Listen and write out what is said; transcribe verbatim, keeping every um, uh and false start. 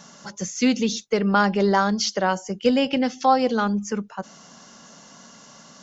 auch das südlich der Magellanstraße gelegene Feuerland zur Patrouille.